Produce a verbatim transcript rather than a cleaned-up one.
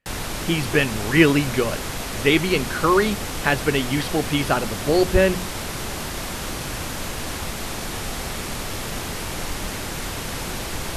He's been really good. Xavier Curry has been a useful piece out of the bullpen.